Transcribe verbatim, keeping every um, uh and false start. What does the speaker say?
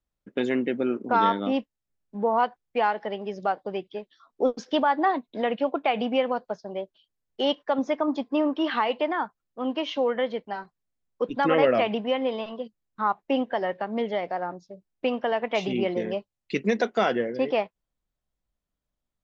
Presentable हो जाएगा। काफी बहुत प्यार करेंगे इस बात को देख के। उसके बाद ना लड़कियों को टेडी बियर बहुत पसंद है। एक कम से कम जितनी उनकी हाइट है ना, उनके शोल्डर जितना, उतना इतना बड़ा एक बड़ा? टेडी बियर ले लेंगे। हाँ, पिंक कलर का मिल जाएगा आराम से, पिंक कलर का टेडी बियर ठीक है। लेंगे। कितने तक का आ जाएगा ठीक ये? है,